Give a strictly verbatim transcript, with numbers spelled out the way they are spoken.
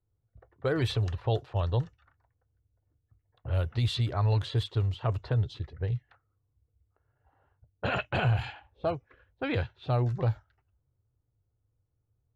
very simple to fault find on. Uh, D C analog systems have a tendency to be. so, so yeah, so uh,